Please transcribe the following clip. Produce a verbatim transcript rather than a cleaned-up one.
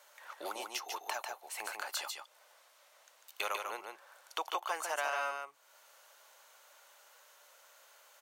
운이 좋다고 생각하죠. 여러분은 똑똑한 사람